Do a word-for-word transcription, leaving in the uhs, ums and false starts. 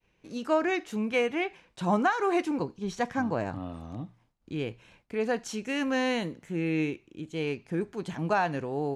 이거를 중계를 전화로 해준 거기 시작한 거예요. 아. 예. 그래서 지금은 그 이제 교육부 장관으로